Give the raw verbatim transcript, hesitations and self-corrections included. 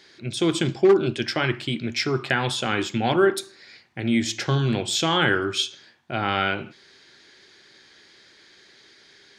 And so it's important to try to keep mature cow size moderate and use terminal sires. Uh,